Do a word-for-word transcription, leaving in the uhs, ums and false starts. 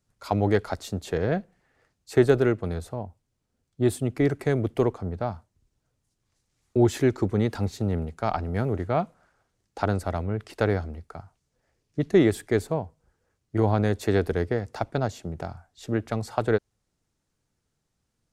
감옥에 갇힌 채 제자들을 보내서 예수님께 이렇게 묻도록 합니다. 오실 그분이 당신입니까? 아니면 우리가 다른 사람을 기다려야 합니까? 이때 예수께서 요한의 제자들에게 답변하십니다. 십일 장 사 절에